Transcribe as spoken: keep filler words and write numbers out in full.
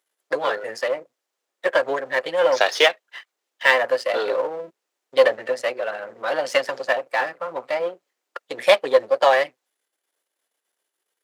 Đúng rồi, thì Ừ. sẽ rất là vui trong hai tiếng đó luôn. Xả stress. Hai là tôi sẽ, Ừ. kiểu, gia đình thì tôi sẽ, gọi là, mỗi lần xem xong tôi sẽ cả có một cái nhìn khác về gia đình của tôi ấy.